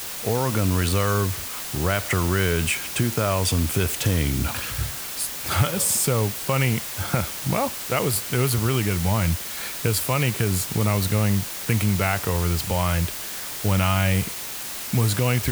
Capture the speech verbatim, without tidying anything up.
Oregon Reserve, Raptor Ridge, two thousand fifteen. That's so funny. Well, that was it was a really good wine. It was funny because when I was going, thinking back over this blind, when I was going through